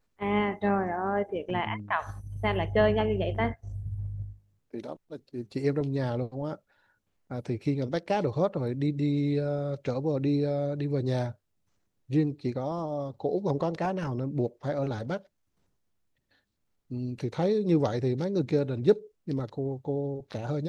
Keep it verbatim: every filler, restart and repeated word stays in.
À trời ơi, thiệt là ác Ừ. độc. Sao lại chơi nhau như vậy ta? Thì đó là chị, chị em trong nhà luôn á. À, thì khi người ta bắt cá được hết rồi đi đi ờ, trở về đi ờ, đi về nhà, riêng chỉ có cô Út không có con cá nào nên buộc phải ở lại bắt. Ừ, thì thấy như vậy thì mấy người kia định giúp, nhưng mà cô cô cả hơi